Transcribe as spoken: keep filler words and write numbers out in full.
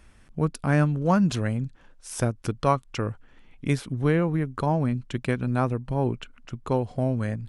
"What I am wondering," said the doctor, "is where we're going to get another boat to go home in."